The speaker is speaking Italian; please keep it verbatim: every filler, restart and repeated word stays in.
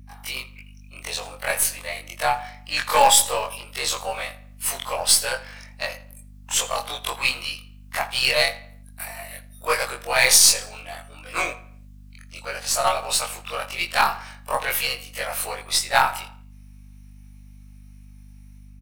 di, inteso come prezzo di vendita, il costo inteso come food cost, eh, soprattutto quindi capire eh, quello che può essere un, un menù di quella che sarà la vostra futura attività, proprio al fine di tirare fuori questi dati.